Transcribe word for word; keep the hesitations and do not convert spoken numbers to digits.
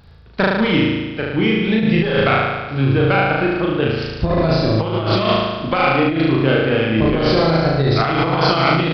تكوين تكوين الانتداب بعد الانتداب بعد تقريبا تحط درس فورماسيون فورماسيون بعد يديروا ك ك فورماسيون على قداش على الفورماسيون عاملين